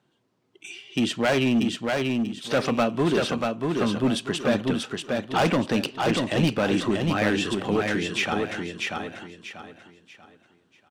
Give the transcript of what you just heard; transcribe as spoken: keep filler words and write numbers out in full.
He's writing. He's writing he's stuff writing about Buddhism, stuff about Buddhism from a Buddhist perspective. Buddhist perspective. I don't think I don't anybody who admires his poetry in China.